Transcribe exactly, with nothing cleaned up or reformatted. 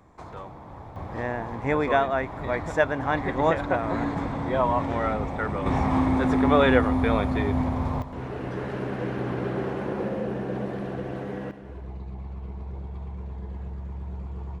So. Yeah, and here we got like like seven hundred horsepower. Yeah, a lot more out of those turbos. It's a completely different feeling too.